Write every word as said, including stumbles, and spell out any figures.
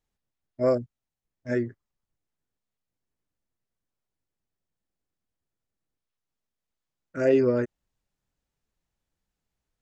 اه. ايوه. ايوه. ايوه.